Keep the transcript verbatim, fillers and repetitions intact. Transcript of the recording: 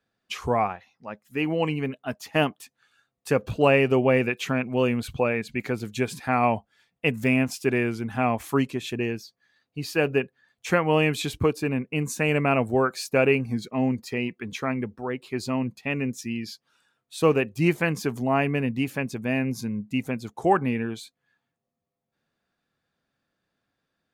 try. Like they won't even attempt to play the way that Trent Williams plays because of just how advanced it is and how freakish it is. He said that Trent Williams just puts in an insane amount of work studying his own tape and trying to break his own tendencies so that defensive linemen and defensive ends and defensive coordinators